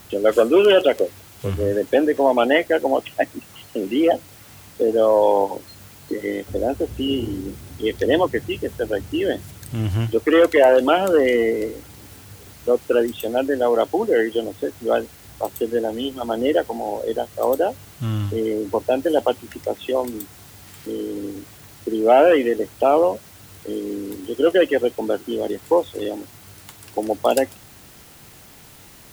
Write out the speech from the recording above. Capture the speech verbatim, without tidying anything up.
Yo lo conduzco y otra cosa, porque uh-huh. depende cómo amanezca, cómo está el día, pero eh, esperanza sí, y esperemos que sí, que se reactive. Uh-huh. Yo creo que además de lo tradicional de Laura Puller, yo no sé si va a ser de la misma manera como era hasta ahora, uh-huh. eh, importante la participación eh, privada y del Estado. Eh, yo creo que hay que reconvertir varias cosas, digamos, como para